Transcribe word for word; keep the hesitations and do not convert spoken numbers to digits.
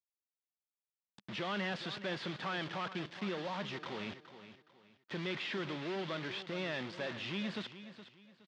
John has to spend some time talking theologically to make sure the world understands that Jesus